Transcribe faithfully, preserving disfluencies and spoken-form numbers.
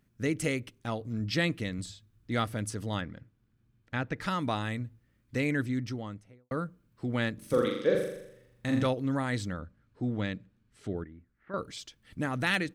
They take Elgton Jenkins, the offensive lineman. At the Combine, they interviewed Juwan Taylor, who went thirty-fifth, and Dalton Risner, who went forty-first. Now, that is